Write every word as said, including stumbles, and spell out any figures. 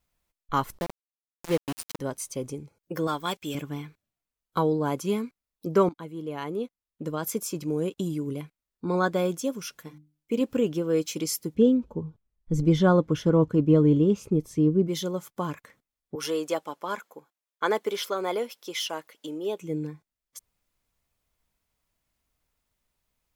Автор две тысячи двадцать один. Глава первая. Ауладия. Дом Авелиани. двадцать седьмое июля. Молодая девушка, перепрыгивая через ступеньку, сбежала по широкой белой лестнице и выбежала в парк. Уже идя по парку, она перешла на легкий шаг и медленно,